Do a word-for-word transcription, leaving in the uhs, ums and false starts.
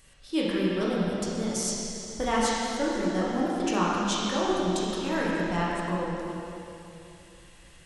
He agreed willingly to this, but asked further that one of the Draken should go with him to carry the bag of gold.